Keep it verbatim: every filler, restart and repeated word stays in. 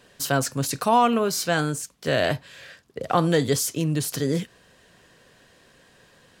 svensk musikal och svensk eh, nöjesindustri.